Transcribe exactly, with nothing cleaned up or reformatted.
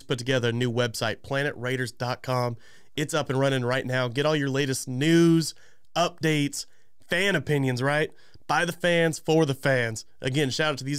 put together a new website, planet raiders dot com. It's up and running right now. Get all your latest news, updates, fan opinions, right? By the fans, for the fans. Again, shout out to these